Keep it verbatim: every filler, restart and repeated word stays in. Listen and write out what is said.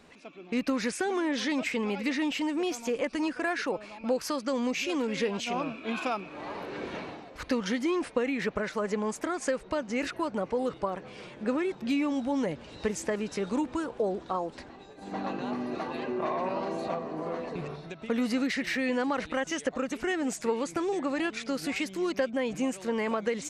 И то же самое с женщинами. Две женщины вместе – это нехорошо. Бог создал мужчину и женщину. В тот же день в Париже прошла демонстрация в поддержку однополых пар. Говорит Гийом Буне, представитель группы All Out. Люди, вышедшие на марш протеста против равенства, в основном говорят, что существует одна единственная модель семьи.